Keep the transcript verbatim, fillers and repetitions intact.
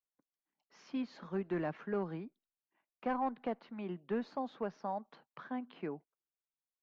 six rue de la Florie, quarante-quatre mille deux cent soixante Princiaux